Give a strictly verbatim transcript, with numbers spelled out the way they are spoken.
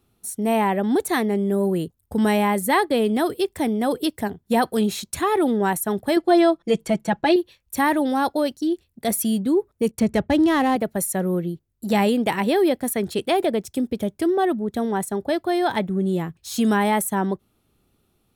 na yaren mutanen Norway kuma ya zagaye nau'ikan nau'ikan ya ƙunshi tarin wasan kwaikwayo, littattafai, tarin waƙoƙi, ƙasidu, littattafan yara da fassarori. Yayin da a yau ya kasance ɗaya daga cikin fitattun marubutan wasan kwaikwayo a duniya, shi ma ya samu